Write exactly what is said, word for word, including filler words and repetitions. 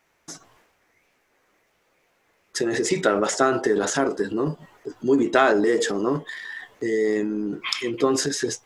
se necesita bastante las artes, ¿no? Es muy vital, de hecho, ¿no? Eh, entonces,